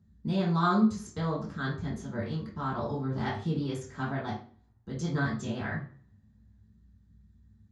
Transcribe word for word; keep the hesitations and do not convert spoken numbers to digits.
Nan longed to spill the contents of her ink bottle over that hideous coverlet, but did not dare.